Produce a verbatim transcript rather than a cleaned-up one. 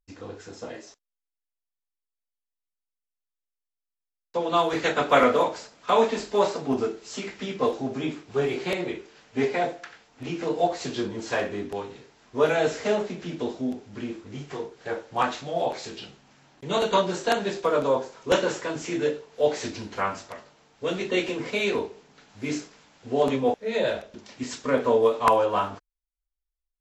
physical exercise. So now we have a paradox. How it is possible that sick people who breathe very heavy, they have little oxygen inside their body, whereas healthy people who breathe little have much more oxygen? In order to understand this paradox, let us consider oxygen transport. When we take inhale, this volume of air is spread over our lungs.